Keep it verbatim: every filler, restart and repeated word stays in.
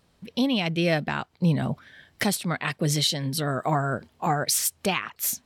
any idea about, you know, customer acquisitions or, or, or stats,